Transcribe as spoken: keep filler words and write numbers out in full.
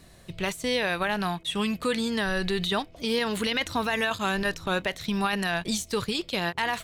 est placé euh, voilà, dans, sur une colline euh, de Dian et on voulait mettre en valeur euh, notre patrimoine euh, historique, à la